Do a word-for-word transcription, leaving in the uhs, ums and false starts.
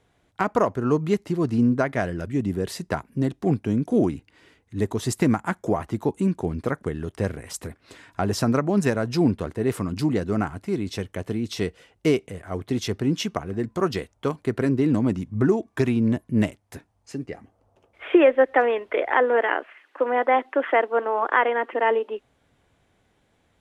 ha proprio l'obiettivo di indagare la biodiversità nel punto in cui l'ecosistema acquatico incontra quello terrestre. Alessandra Bonzi ha raggiunto al telefono Giulia Donati, ricercatrice e eh, autrice principale del progetto che prende il nome di Blue Green Net. Sentiamo. Sì, esattamente. Allora, come ha detto, servono aree naturali di